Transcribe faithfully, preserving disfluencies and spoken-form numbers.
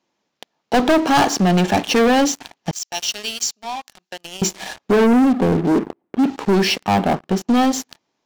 Auto parts manufacturers, especially small companies, worry they would be pushed out of business